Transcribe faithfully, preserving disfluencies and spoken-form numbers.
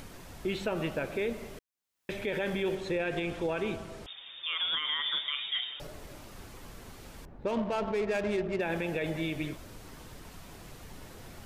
izan ditake, ezkerren bihurtzea jainkoari. Zonbat beidari ez dira hemen gaindi bil.